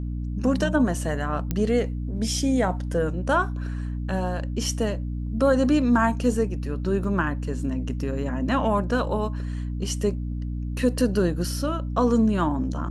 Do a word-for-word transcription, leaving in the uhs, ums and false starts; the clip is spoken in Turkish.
Burada da mesela biri bir şey yaptığında e, işte böyle bir merkeze gidiyor, duygu merkezine gidiyor yani. Orada o işte kötü duygusu alınıyor ondan.